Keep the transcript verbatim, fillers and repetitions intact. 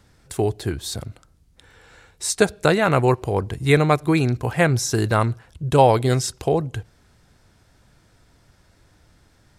tvåtusen. Stötta gärna vår podd genom att gå in på hemsidan Dagens podd